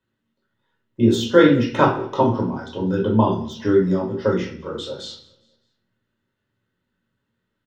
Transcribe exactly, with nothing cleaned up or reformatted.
The estranged couple compromised on their demands during the arbitration process.